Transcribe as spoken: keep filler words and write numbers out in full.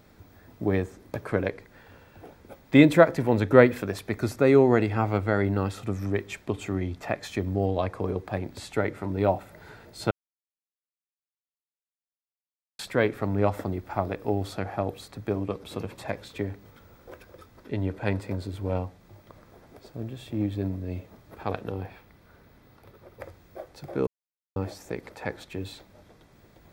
with acrylic. The interactive ones are great for this because they already have a very nice sort of rich buttery texture, more like oil paint straight from the off. So straight from the off on your palette also helps to build up sort of texture in your paintings as well. So I'm just using the palette knife to build nice thick textures.